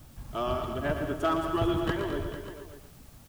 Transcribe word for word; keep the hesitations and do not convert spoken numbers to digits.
Uh, on behalf of the Thomas Brothers, bring it away.